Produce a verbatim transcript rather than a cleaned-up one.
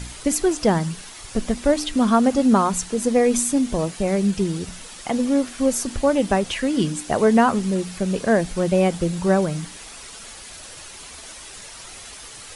This was done, but the first Mohammedan mosque was a very simple affair indeed, and the roof was supported by trees that were not removed from the earth where they had been growing.